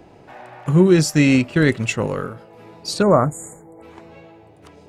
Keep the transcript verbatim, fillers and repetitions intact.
Who is the Kyria controller? Still us.